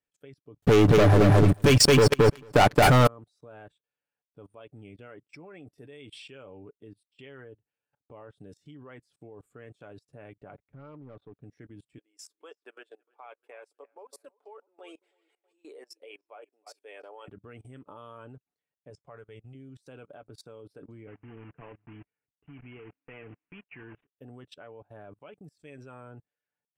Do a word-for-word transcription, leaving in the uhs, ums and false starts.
Facebook page. Go ahead and head facebook dot com slash the Viking Age. All right, joining today's show is Jared Barsness. He writes for franchise tag dot com. He also contributes to the Split Division podcast, but most importantly, he is a Vikings fan. I wanted to bring him on as part of a new set of episodes that we are doing called the T V A Fan Features, in which I will have Vikings fans on